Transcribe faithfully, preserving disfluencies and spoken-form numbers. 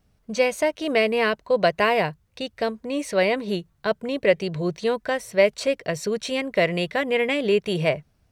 जैसा कि मैंने आपको बताया कि कंपनी स्वयं ही अपनी प्रतिभूतियों का स्वैच्छिक असूचीयन करने का निर्णय लेती है।